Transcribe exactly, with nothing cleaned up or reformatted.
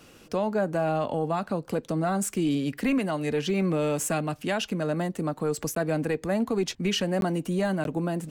toga da ovakav kleptomanski i kriminalni režim sa mafijaškim elementima koje je uspostavio Andrej Plenković više nema niti jedan argument